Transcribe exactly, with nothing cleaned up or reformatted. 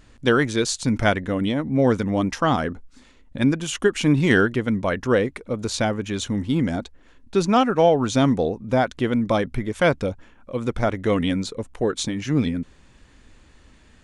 There exists in Patagonia more than one tribe, and the description here given by Drake of the savages whom he met does not at all resemble that given by Pigafetta of the Patagonians of Port Saint Julien.